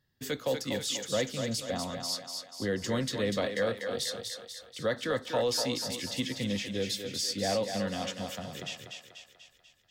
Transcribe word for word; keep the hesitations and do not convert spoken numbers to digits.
difficulty of striking this balance, we are joined today by Eric Olson, Director of Policy and Strategic Initiatives for the Seattle International Foundation.